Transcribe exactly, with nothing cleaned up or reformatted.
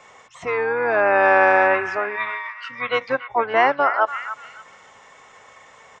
C'est eux, heu, ils ont eu cumulé deux problèmes, un